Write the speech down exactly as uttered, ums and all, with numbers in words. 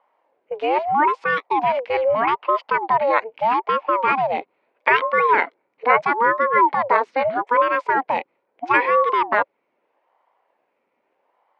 ᱜᱮᱞ ᱢᱚᱬᱮ ᱥᱟᱭ ᱤᱨᱟᱹᱞ ᱜᱮᱞ ᱢᱚᱬᱮ ᱠᱷᱨᱤᱥᱴᱟᱵᱫᱚ ᱨᱮᱭᱟᱜ ᱜᱮᱞᱯᱮ ᱯᱷᱮᱵᱨᱩᱣᱟᱨᱤ ᱨᱮ ᱟᱡ ᱵᱚᱭᱦᱟ ᱨᱟᱡᱟ ᱵᱚᱝᱜᱚᱵᱚᱱᱫᱷᱩ ᱫᱟᱥ ᱨᱮᱱ ᱦᱚᱯᱚᱱᱮᱨᱟ ᱥᱟᱶᱛᱮ ᱡᱟᱦᱟᱝᱜᱤᱨᱮ ᱵᱟᱯ